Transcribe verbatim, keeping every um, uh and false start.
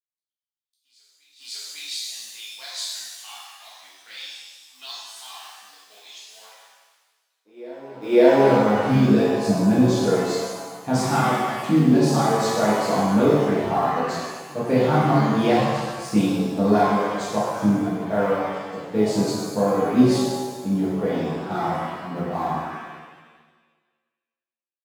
He's a priest in the western part of Ukraine, not far from the Polish border. The area where he lives and ministers has had a few missile strikes on military targets, but they have not yet seen the level of destruction and peril that places further east in Ukraine have undergone.